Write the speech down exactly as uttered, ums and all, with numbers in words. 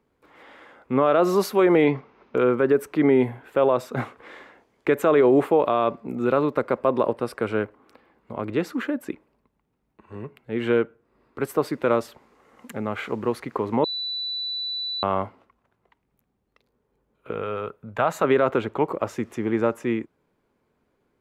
No a raz so svojimi vedeckými felas kecali o ú ef ó a zrazu taká padla otázka, že no a kde sú všetci? Hm. Hej, že predstav si teraz náš obrovský kozmos a e, dá sa vyrátať, že koľko asi civilizácií